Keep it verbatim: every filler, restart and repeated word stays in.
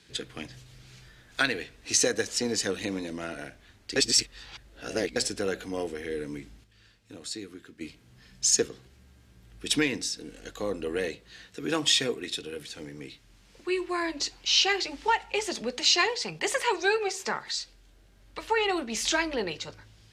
What's your point? Anyway, he said that seeing as how him and your ma are, I suggested that I come over here and we, you know, see if we could be civil. Which means, according to Ray, that we don't shout at each other every time we meet. We weren't shouting. What is it with the shouting? This is how rumours start. Before you know, we'll be strangling each other.